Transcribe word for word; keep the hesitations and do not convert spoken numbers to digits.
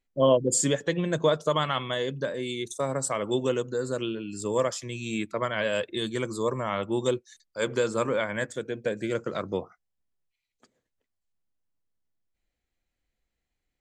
اه بس بيحتاج منك وقت طبعا، عما يبدا يتفهرس على جوجل ويبدا يظهر للزوار، عشان يجي طبعا ع- يجي لك زوار من على جوجل، فيبدا يظهر له اعلانات، فتبدا تيجي لك الارباح.